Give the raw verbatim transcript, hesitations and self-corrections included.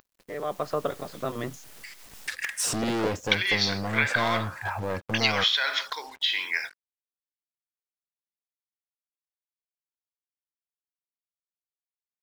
que va a pasar otra cosa también. Sí, este, este, no me gusta, es como... Your self-coaching.